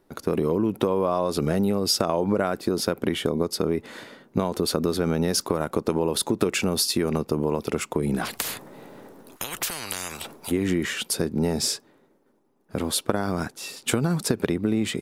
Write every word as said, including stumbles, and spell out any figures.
ktorý oľutoval, zmenil sa, obrátil sa, prišiel k otcovi. No to sa dozvieme neskôr, ako to bolo v skutočnosti, ono to bolo trošku inak. O čom nám Ježiš chce dnes rozprávať? Čo nám chce priblížiť?